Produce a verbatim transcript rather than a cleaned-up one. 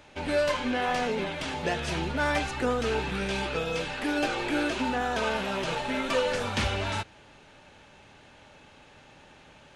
Good night, that tonight's gonna be a good, good night.